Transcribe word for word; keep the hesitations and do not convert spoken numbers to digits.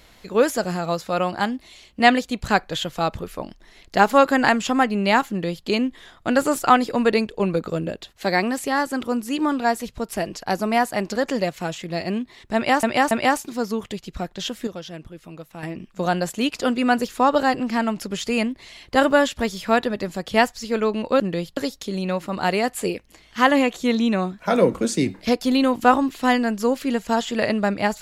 die größere Herausforderung an, nämlich die praktische Fahrprüfung. Davor können einem schon mal die Nerven durchgehen und das ist auch nicht unbedingt unbegründet. Vergangenes Jahr sind rund siebenunddreißig Prozent, also mehr als ein Drittel der FahrschülerInnen, beim, erst, beim, erst, beim ersten Versuch durch die praktische Führerscheinprüfung gefallen. Woran das liegt und wie man sich vorbereiten kann, um zu bestehen, darüber spreche ich heute mit dem Verkehrspsychologen Ulrich Chiellino vom A D A C. Hallo Herr Chiellino. Hallo, grüß Sie. Herr Chiellino, warum fallen dann so viele FahrschülerInnen beim Erst